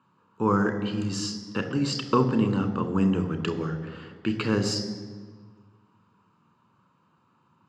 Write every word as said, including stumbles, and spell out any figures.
Or he's at least opening up a window, a door, because